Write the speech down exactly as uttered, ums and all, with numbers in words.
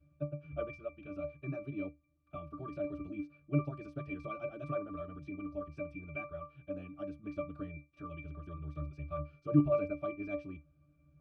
I mixed it up because uh, in that video, um, for courtside, of course, with the Leafs, Wyndham Clark is a spectator, so I, I, that's what I remembered. I remembered seeing Wyndham Clark in seventeen in the background, and then I just mixed up McRae and Churla because, of course, they're on the North Stars at the same time. So I do apologize. That fight is actually